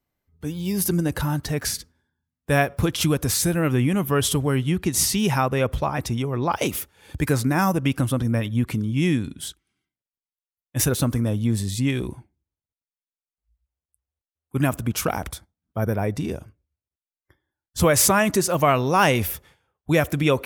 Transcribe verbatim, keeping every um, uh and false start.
but use them in the context that puts you at the center of the universe to where you could see how they apply to your life, because now they become something that you can use instead of something that uses you. We don't have to be trapped by that idea. So as scientists of our life, we have to be okay